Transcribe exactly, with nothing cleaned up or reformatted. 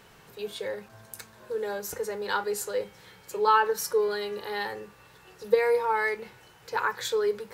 future. Who knows? Because I mean, obviously, it's a lot of schooling and it's very hard to actually become